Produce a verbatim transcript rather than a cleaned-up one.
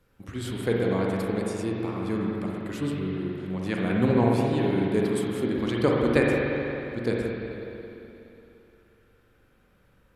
En plus, au fait d'avoir été traumatisé par un viol ou par quelque chose, le, comment dire, la non-envie euh, d'être sous le feu des projecteurs, peut-être, peut-être.